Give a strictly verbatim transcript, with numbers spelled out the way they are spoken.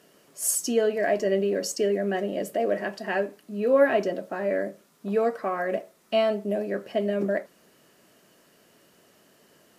steal your identity or steal your money is they would have to have your identifier, your card, and know your PIN number.